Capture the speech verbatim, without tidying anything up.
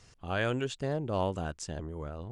I understand all that, Samuel.